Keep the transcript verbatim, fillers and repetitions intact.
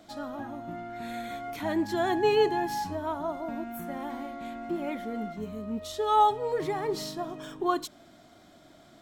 看着你的笑在别人眼中燃烧，我